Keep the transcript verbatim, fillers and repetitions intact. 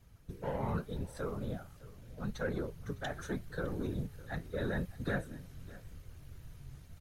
Born in Sarnia, Ontario to Patrick Kerwin and Ellen Gaffney.